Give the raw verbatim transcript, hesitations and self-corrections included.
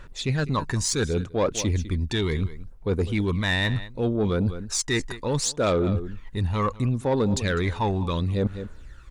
She had not considered what she had been doing, whether he were man or woman, stick or stone, in her involuntary hold on him.